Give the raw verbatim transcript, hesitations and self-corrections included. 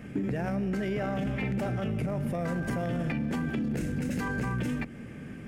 Down the yard, but I can't find time.